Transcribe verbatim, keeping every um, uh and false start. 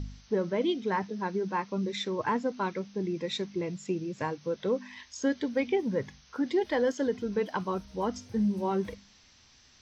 We are very glad to have you back on the show as a part of the Leadership Lens series, Alberto. So to begin with, could you tell us a little bit about what's involved